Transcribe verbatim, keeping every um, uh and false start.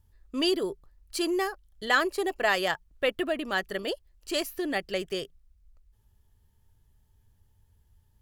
మీరు చిన్న, లాంఛనప్రాయ పెట్టుబడి మాత్రమే చేస్తున్నట్లయితే.